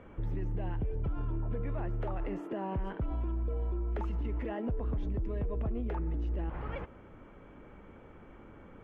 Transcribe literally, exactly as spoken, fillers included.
Звезда, выбивай сто и ста. Тысячи реально похожи для твоего парня мечта.